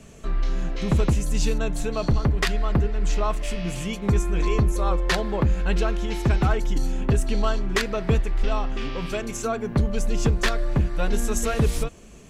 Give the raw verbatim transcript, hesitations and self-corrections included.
Du verziehst dich in dein Zimmer, Punk, und jemanden im Schlaf zu besiegen ist eine Redensart. Homeboy, ein Junkie ist kein Alki, ist gemein, Leberwerte klar. Und wenn ich sage, du bist nicht im Takt, dann ist das eine P